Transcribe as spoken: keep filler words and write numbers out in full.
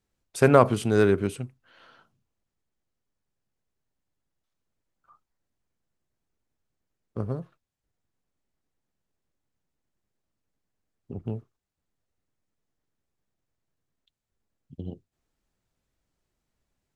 Sen ne yapıyorsun, neler yapıyorsun? Aha. Hı hı. Hı hı.